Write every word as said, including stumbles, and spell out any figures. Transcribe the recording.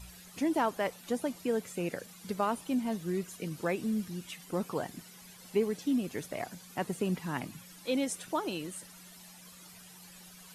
Turns out that, just like Felix Sater, Dvoskin has roots in Brighton Beach, Brooklyn. They were teenagers there at the same time. In his twenties.